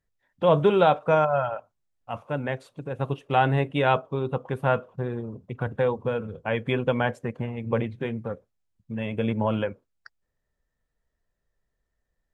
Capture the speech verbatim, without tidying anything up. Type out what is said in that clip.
तो अब्दुल, आपका आपका नेक्स्ट ऐसा कुछ प्लान है कि आप सबके साथ इकट्ठे होकर आईपीएल का मैच देखें एक बड़ी स्क्रीन पर अपने गली मोहल्ले में?